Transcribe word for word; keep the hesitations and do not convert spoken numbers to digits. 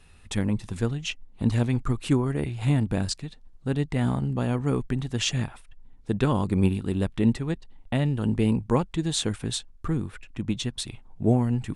Returning to the village, and having procured a hand-basket, let it down by a rope into the shaft. The dog immediately leapt into it, and on being brought to the surface, proved to be Gypsy, worn to